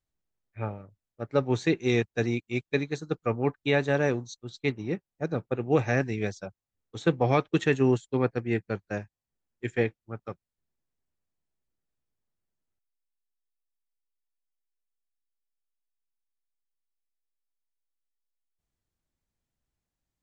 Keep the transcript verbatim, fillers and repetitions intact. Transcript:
हाँ, मतलब उसे ए, तरी, एक तरीके से तो प्रमोट किया जा रहा है उस, उसके लिए, है ना, पर वो है नहीं वैसा। उससे बहुत कुछ है जो उसको मतलब ये करता है, इफेक्ट मतलब।